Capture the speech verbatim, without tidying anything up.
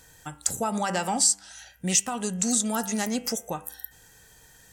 trois mois d'avance, mais je parle de douze mois, d'une année. Pourquoi ?